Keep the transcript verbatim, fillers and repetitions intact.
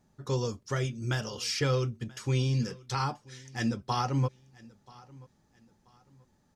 circle of bright metal showed between the top and the bottom of